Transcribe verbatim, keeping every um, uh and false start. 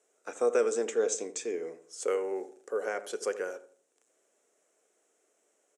I thought that was interesting too. So perhaps it's like a